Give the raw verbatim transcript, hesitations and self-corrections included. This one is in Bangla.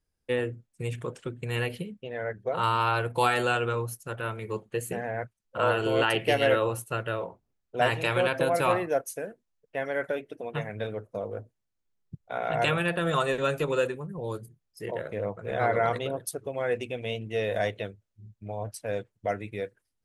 এর জিনিসপত্র কিনে রাখি। কিনে রাখবা। আর কয়লার ব্যবস্থাটা আমি করতেছি। হ্যাঁ, আর আর তোমার হচ্ছে লাইটিং এর ক্যামেরা, ব্যবস্থাটাও। হ্যাঁ, লাইটিং তো ক্যামেরাটা তোমার হচ্ছে। ঘরেই যাচ্ছে, ক্যামেরাটা একটু তোমাকে হ্যান্ডেল করতে হবে। আর ক্যামেরাটা আমি অনির্বাণকে বলে দিব না, ও যেটা ওকে ওকে, মানে আর ভালো মনে আমি করে। হচ্ছে তোমার এদিকে মেইন যে আইটেম হচ্ছে বারবিকিউর,